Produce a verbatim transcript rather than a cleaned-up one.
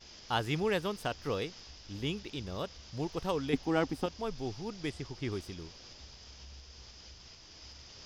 আজি মোৰ এজন ছাত্ৰই লিংকডইনত মোৰ কথা উল্লেখ কৰাৰ পিছত মই বহুত বেছি সুখী হৈছিলোঁ।